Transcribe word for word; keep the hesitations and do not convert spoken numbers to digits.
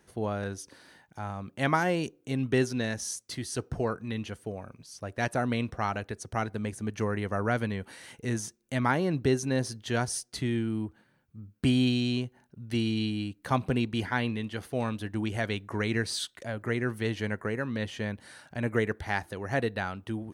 was, um, am I in business to support Ninja Forms? Like that's our main product. It's a product that makes the majority of our revenue. Is, am I in business just to be the company behind Ninja Forms, or do we have a greater, a greater vision, a greater mission, and a greater path that we're headed down? Do